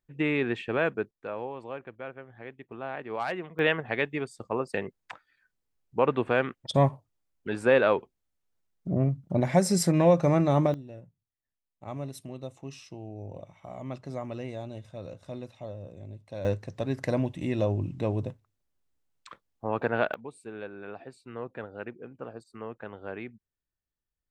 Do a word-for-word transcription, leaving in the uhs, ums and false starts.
دي للشباب بت- هو صغير كان بيعرف يعمل الحاجات دي كلها عادي، هو عادي ممكن يعمل الحاجات دي بس خلاص يعني، برضه فاهم، صح. مش زي الاول. مم. انا حاسس ان هو كمان عمل عمل اسمه ايه ده في وشه، عمل كذا عملية يعني خل- خلت ح- يعني ك- كانت طريقة كلامه تقيلة والجو ده. هو كان غ... بص، اللي لاحظت ان هو كان غريب امتى، لاحظت ان هو كان غريب